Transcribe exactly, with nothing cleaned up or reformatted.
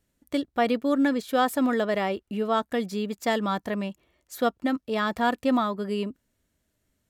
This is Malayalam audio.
ത്തിൽ പരിപൂർണ്ണ വിശ്വാസമുള്ളവരായി യുവാക്കൾ ജീവിച്ചാൽ മാത്രമേ സ്വപ്നം യാഥാർഥ്യമാകുകയും